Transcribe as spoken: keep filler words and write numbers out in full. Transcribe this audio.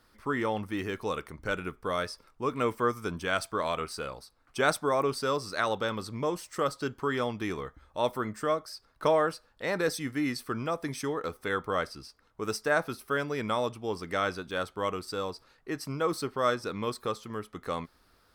pre-owned vehicle at a competitive price, look no further than Jasper Auto Sales. Jasper Auto Sales is Alabama's most trusted pre-owned dealer, offering trucks, cars, and S U Vs for nothing short of fair prices. With a staff as friendly and knowledgeable as the guys at Jasper Auto Sales, it's no surprise that most customers become